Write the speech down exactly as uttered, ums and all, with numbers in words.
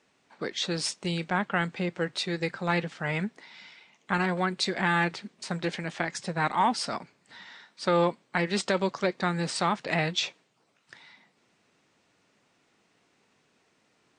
which is the background paper to the Kaleidoframe, and I want to add some different effects to that also. So I just double clicked on this soft edge,